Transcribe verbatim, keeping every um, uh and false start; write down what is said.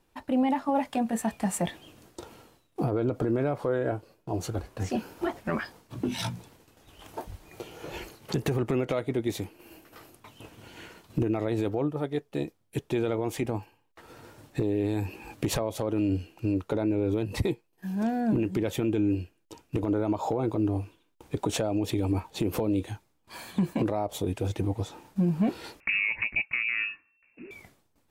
Las primeras obras que empezaste a hacer. A ver, la primera fue... Vamos a sacar esta. Sí, muestra nomás. Este fue el primer trabajito que hice. De una raíz de boldo saqué este, este dragoncito eh, pisado sobre un, un cráneo de duende. Ah. Una inspiración del, de cuando era más joven, cuando escuchaba música más sinfónica, raps y todo ese tipo de cosas. Uh-huh.